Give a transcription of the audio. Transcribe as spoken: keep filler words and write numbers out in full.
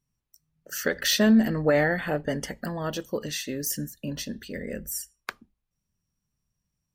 Friction and wear have been technological issues since ancient periods.